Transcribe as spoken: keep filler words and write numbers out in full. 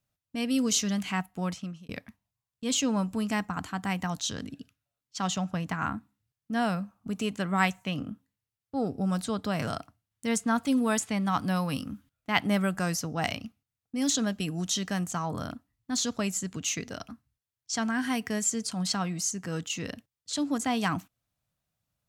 Maybe we shouldn't have brought him here. 也许我们不应该把他带到这里。小熊回答 No, we did the right thing. 不，我们做对了。There's nothing worse than not knowing. That never goes away. 没有什么比无知更糟了，那是挥之不去的。小男孩格斯从小与世隔绝，生活在养